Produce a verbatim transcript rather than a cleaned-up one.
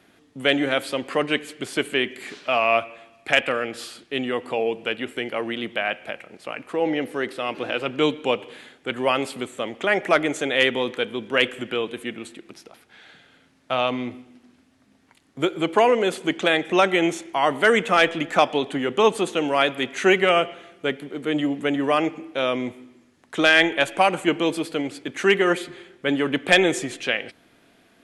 when you have some project-specific uh, patterns in your code that you think are really bad patterns, right? Chromium, for example, has a build bot that runs with some Clang plugins enabled that will break the build if you do stupid stuff. Um, the, the problem is the Clang plugins are very tightly coupled to your build system, right? They trigger, like when you, when you run um, Clang as part of your build systems, it triggers when your dependencies change.